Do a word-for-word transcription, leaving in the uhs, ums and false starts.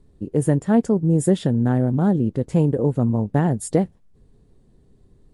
is entitled Musician Naira Marley detained over Mohbad's death.